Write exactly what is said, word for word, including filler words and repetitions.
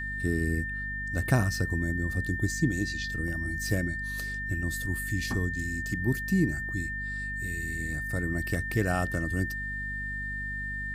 che da casa, come abbiamo fatto in questi mesi, ci troviamo insieme nel nostro ufficio di Tiburtina qui e a fare una chiacchierata, naturalmente